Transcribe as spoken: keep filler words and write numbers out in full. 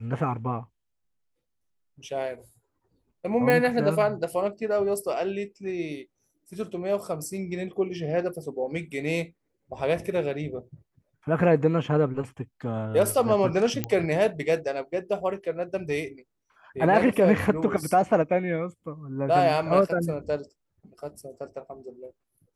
هندسة أربعة. مش عارف. المهم أو يعني ممكن احنا دفعنا تلاقيها. دفعنا كتير قوي يا اسطى. قالت لي في تلتمية وخمسين جنيه لكل شهاده، ف سبعمية جنيه وحاجات كده غريبه. في الآخر هيدينا شهادة بلاستيك يا آه، اسطى زي ما ما بتاعت اديناش السمارة. الكارنيهات بجد، انا بجد حوار الكارنيهات ده مضايقني، أنا لانها آخر دافع كان خدته كان بتاع الفلوس. سنة تانية يا اسطى، ولا لا يا كان عم انا أه خدت سنه تانية. تالته، خدت سنه تالته الحمد لله.